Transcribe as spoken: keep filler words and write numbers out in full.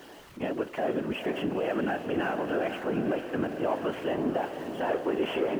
You know, with COVID restrictions, we haven't been able to actually meet them at the office, and uh, so hopefully this year